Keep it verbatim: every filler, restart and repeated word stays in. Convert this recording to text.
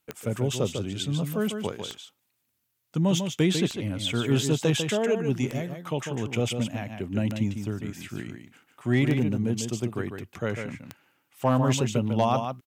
federal subsidies in the first place? The most, the most basic, basic answer, answer is that they started with the Agricultural Adjustment Act of nineteen thirty-three, created in the midst of the Great Depression. Farmers had been lobbied